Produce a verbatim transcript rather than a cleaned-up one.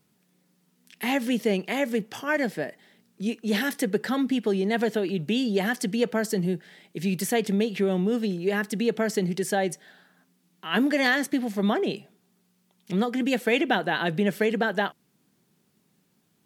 Everything, every part of it. You you have to become people you never thought you'd be. You have to be a person who, if you decide to make your own movie, you have to be a person who decides, I'm going to ask people for money. I'm not going to be afraid about that. I've been afraid about that